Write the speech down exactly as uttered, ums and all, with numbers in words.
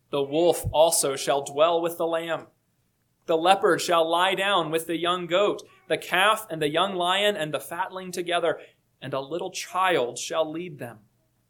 The wolf also shall dwell with the lamb. The leopard shall lie down with the young goat, the calf and the young lion and the fatling together, and a little child shall lead them.